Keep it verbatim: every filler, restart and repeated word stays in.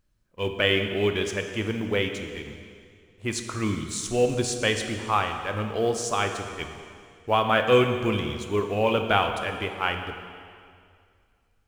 Obeying orders had given way to him. His crews swarmed the space behind and on all sides of him, while my own bullies were all about and behind them.